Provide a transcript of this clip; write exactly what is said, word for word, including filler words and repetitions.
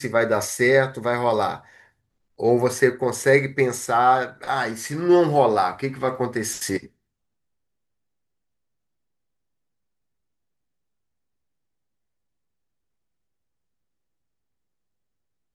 se vai dar certo, vai rolar. Ou você consegue pensar, ah, e se não rolar, o que que vai acontecer?